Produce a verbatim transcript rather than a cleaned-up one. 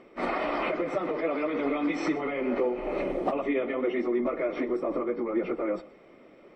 Pensando che era veramente un grandissimo evento, alla fine abbiamo deciso di imbarcarci in quest'altra avventura, di accettare la